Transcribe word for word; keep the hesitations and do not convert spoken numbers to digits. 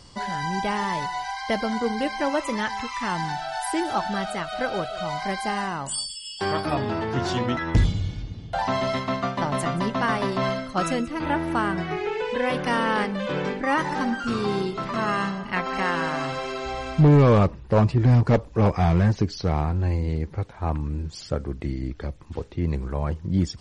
หาไม่ได้แต่บำรุงด้วยพระวจนะทุกคำซึ่งออกมาจากพระโอษฐ์ของพระเจ้าพระคำคือชีวิตต่อจากนี้ไปขอเชิญท่านรับฟังรายการพระคัมภีร์ทางอากาศเมื่อตอนที่แล้วครับเราอ่านและศึกษาในพระธรรมสดุดีครับบทที่หนึ่งร้อยยี่สิบ